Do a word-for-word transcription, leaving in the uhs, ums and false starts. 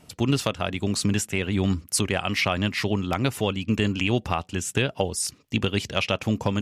Das Bundesverteidigungsministerium zu der anscheinend schon lange vorliegenden Leopard-Liste aus. Die Berichterstattung kommentiert